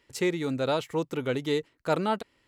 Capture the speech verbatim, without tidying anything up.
ಕಛೇರಿಯೊಂದರ ಶ್ರೋತೃಗಳಿಗೆ ಕರ್ನಾಟಕ